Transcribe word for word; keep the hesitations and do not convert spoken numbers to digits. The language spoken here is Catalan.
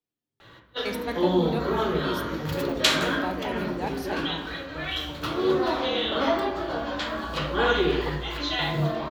Es tracta d'un lloc turístic, representat en el llac Saimaa.